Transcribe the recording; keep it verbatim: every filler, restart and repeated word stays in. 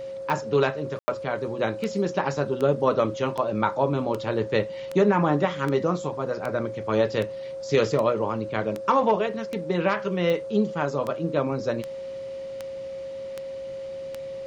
از دولت انتقاد کرده بودند، کسی مثل اسدالله بادامچیان قائم مقام مؤتلفه یا نماینده همدان صحبت از عدم کفایت سیاسی آقای روحانی کردن. اما واقعیت این است که به رغم این فضا و این گمانزنی